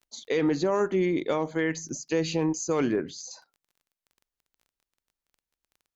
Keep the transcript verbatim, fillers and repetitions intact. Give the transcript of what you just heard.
a majority of its stationed soldiers.